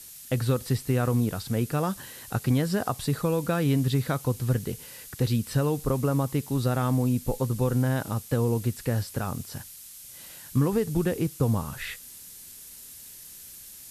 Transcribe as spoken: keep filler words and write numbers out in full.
exorcisty Jaromíra Smejkala a kněze a psychologa Jindřicha Kotvrdy, kteří celou problematiku zarámují po odborné a teologické stránce. Mluvit bude i Tomáš.